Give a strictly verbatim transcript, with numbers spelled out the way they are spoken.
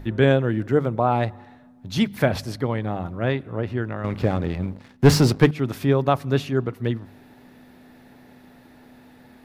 You've been or you've driven by, Jeep Fest is going on, right? Right here in our own county. And this is a picture of the field, not from this year, but maybe